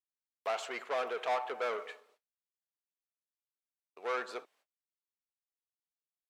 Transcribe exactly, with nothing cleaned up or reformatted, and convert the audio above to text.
Last week, Rhonda talked about the words that